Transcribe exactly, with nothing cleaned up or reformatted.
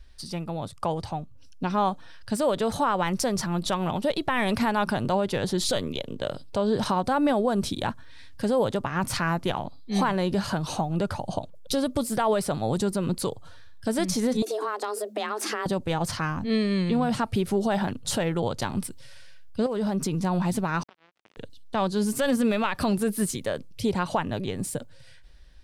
之间跟我沟通，然后可是我就化完正常的妆容，就一般人看到可能都会觉得是顺眼的，都是好的没有问题啊，可是我就把它擦掉，换了一个很红的口红、嗯、就是不知道为什么我就这么做。可是其实集体化妆是不要擦就不要擦，嗯，因为它皮肤会很脆弱这样子。可是我就很紧张，我还是把它，但我就是真的是没办法控制自己的替它换了颜色。